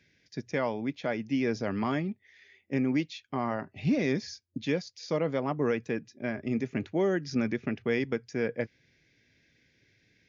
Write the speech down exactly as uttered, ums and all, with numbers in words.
to tell which ideas are mine and which are his, just sort of elaborated uh, in different words in a different way, but uh, at